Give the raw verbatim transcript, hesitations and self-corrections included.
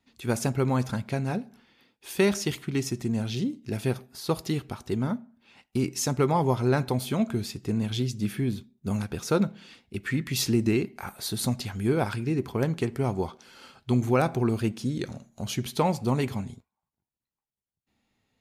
Tu vas simplement être un canal, faire circuler cette énergie, la faire sortir par tes mains et simplement avoir l'intention que cette énergie se diffuse dans la personne et puis puisse l'aider à se sentir mieux, à régler des problèmes qu'elle peut avoir. Donc voilà pour le Reiki en, en substance dans les grandes lignes.